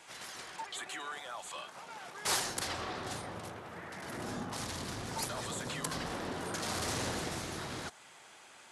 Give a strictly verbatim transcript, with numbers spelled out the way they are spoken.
Securing Alpha. Alpha secure.